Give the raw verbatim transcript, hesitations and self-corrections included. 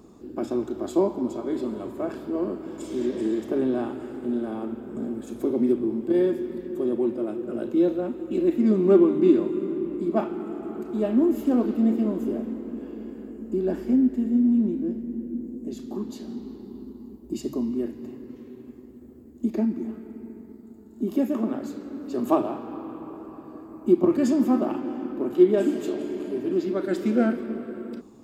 Pasa lo que pasó, como sabéis, el naufragio, el, el estar en la, en la... se fue comido por un pez, fue devuelto a la, a la tierra y recibe un nuevo envío. Y va, y anuncia lo que tiene que anunciar. Y la gente de Nínive escucha y se convierte. Y cambia. ¿Y qué hace Jonás? Se enfada. ¿Y por qué se enfada? Porque había dicho que Dios les iba a castigar